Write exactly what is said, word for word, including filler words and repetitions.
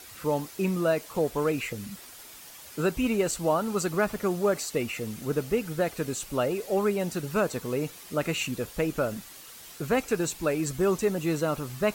from Imlek Corporation. The P D S one was a graphical workstation with a big vector display oriented vertically like a sheet of paper. Vector displays built images out of vectors